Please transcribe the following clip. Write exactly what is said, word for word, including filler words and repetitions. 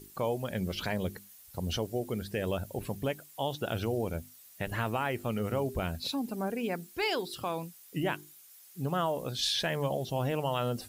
komen. En waarschijnlijk, ik kan me zo voor kunnen stellen, op zo'n plek als de Azoren. Het Hawaii van Europa. Santa Maria, beeldschoon. Ja, normaal zijn we ons al helemaal aan het